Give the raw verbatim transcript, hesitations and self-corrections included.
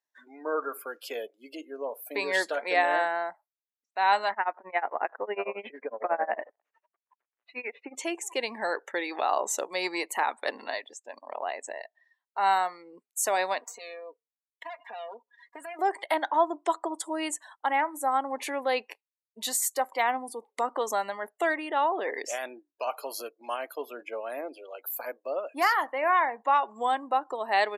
murder for a kid. You get your little finger, finger stuck in yeah. there. Yeah, that hasn't happened yet, luckily. Oh, but she she takes getting hurt pretty well, so maybe it's happened and I just didn't realize it. Um, so I went to Petco because I looked, and all the buckle toys on Amazon, which are like just stuffed animals with buckles on them, are thirty dollars. And buckles at Michael's or Joann's are like five bucks. Yeah, they are. I bought one buckle head, which